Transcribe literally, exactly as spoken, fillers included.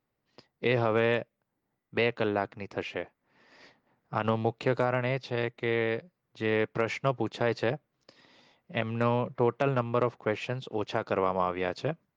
એ હવે બે કલાકની થશે. આનું મુખ્ય કારણ એ છે કે જે પ્રશ્નો પૂછાય છે એમનો ટોટલ નંબર ઓફ ક્વેશ્ચન્સ ઓછા કરવામાં આવ્યા છે.